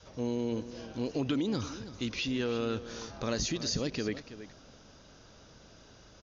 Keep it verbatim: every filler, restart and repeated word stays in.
on, on, on domine. Et puis euh, par la suite, c'est vrai qu'avec